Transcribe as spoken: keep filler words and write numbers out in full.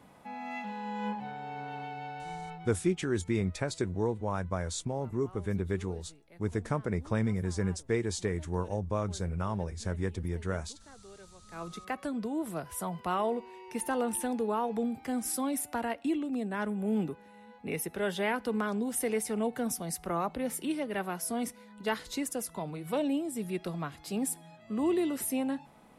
The feature is being tested worldwide by a small group of individuals, with the company claiming it is in its beta stage where all bugs and anomalies have yet to be addressed. De Catanduva, São Paulo, que está lançando o álbum Canções para Iluminar o Mundo. Nesse projeto, Manu selecionou canções próprias e regravações de artistas como Ivan Lins e Vitor Martins, Lula e Lucina,